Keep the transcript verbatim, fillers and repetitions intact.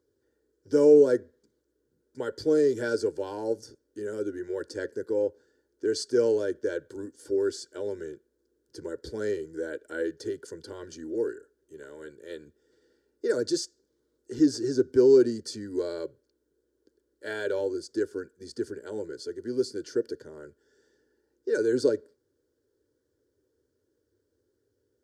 though, like, my playing has evolved, you know, to be more technical, there's still, like, that brute force element to my playing that I take from Tom G. Warrior, you know, and, and you know, just his his ability to uh, add all this different, these different elements. Like, if you listen to Triptykon, you know, there's, like,